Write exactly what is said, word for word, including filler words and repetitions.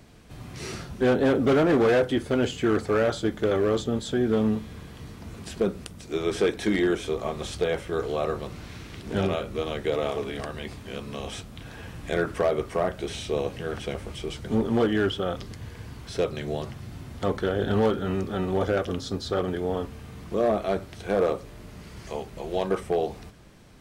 And, and, but anyway, after you finished your thoracic uh, residency, then? Spent, as I say, two years on the staff here at Letterman. Yeah. And I, then I got out of the Army and uh, entered private practice uh, here in San Francisco. And what year is that? seventy-one. Okay, and what and, and what happened since seventy-one? Well, I, I had a, a a wonderful